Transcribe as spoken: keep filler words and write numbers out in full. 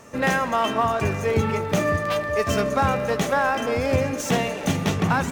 Now my heart is aching. It's about to drive me insane.